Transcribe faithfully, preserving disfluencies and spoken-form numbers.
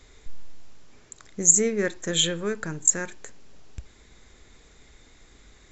зиверт живой концерт